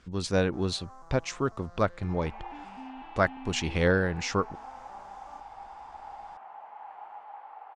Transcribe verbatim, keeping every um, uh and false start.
was that it was a patchwork of black and white. Black bushy hair and short